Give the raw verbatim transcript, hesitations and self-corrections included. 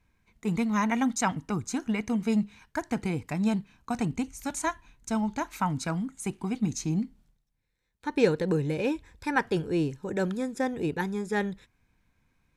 Tỉnh Thanh Hóa đã long trọng tổ chức lễ tôn vinh các tập thể cá nhân có thành tích xuất sắc trong công tác phòng chống dịch cô vít mười chín. Phát biểu tại buổi lễ, thay mặt Tỉnh ủy, Hội đồng Nhân dân, Ủy ban Nhân dân,